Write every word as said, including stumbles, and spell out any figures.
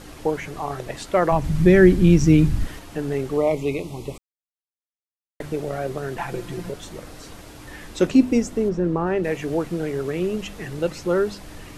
portion are. And they start off very easy and then gradually get more difficult. Exactly where I learned how to do lip slurs. So keep these things in mind as you're working on your range and lip slurs.